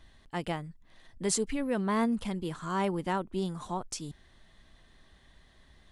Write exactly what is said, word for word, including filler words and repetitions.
Again, the superior man can be high without being haughty.